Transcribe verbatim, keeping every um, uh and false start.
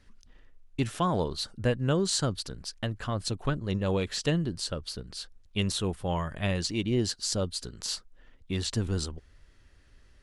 It follows that no substance, and consequently no extended substance, insofar as it is substance, is divisible.